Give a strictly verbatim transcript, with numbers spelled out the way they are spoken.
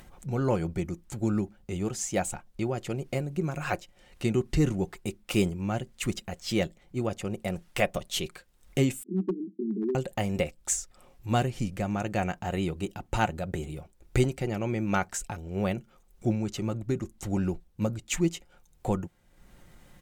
moloyo bedo thuolo e yor siasa, iwacho ni en gima rach, kendo terruok e keny mar chwech achiel iwacho ni en ketho chik. E World Index mar higa mar gana ariyo gi apar gabiriyo, piny Kenya nomi marks ang'wen kuom weche mag bedo thuolo mag chwech kod